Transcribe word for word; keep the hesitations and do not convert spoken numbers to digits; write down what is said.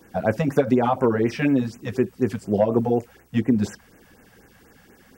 I think that the operation is, if it if it's loggable, you can just